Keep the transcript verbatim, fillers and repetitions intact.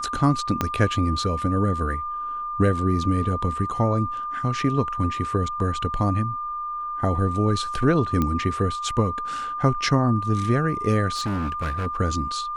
constantly catching himself in a reverie. Reveries made up of recalling how she looked when she first burst upon him, how her voice thrilled him when she first spoke, how charmed the very air seemed by her presence.